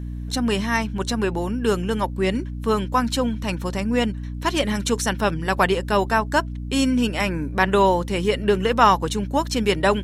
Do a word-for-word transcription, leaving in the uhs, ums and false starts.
một trăm mười hai, một trăm mười bốn đường Lương Ngọc Quyến, phường Quang Trung, thành phố Thái Nguyên, phát hiện hàng chục sản phẩm là quả địa cầu cao cấp, in hình ảnh bản đồ thể hiện đường lưỡi bò của Trung Quốc trên Biển Đông